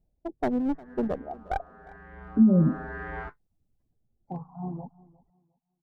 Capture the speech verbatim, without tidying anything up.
やっぱりね、好きでもやっぱ。うん。じゃあ、